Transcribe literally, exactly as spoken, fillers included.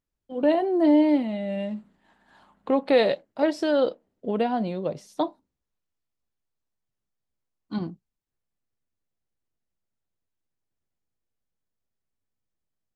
오래 했네. 그렇게 헬스 오래 한 이유가 있어? 응.